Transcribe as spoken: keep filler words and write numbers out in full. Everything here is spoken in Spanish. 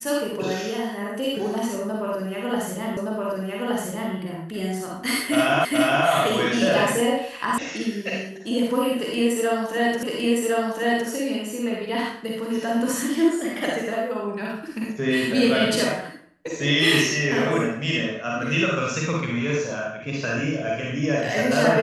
que podrías darte una segunda oportunidad con la cerámica, segunda oportunidad con la cerámica, pienso. Ah, ah, y, y hacer, hacer y, y después irse a mostrar a tu, irse a mostrar a tu serio y decirle, mirá, después de tantos años acá te traigo uno. Sí, bien hecho. Sí, sí, bueno, mire, aprendí los consejos que me dio esa, aquella día, aquel día, esa tarde.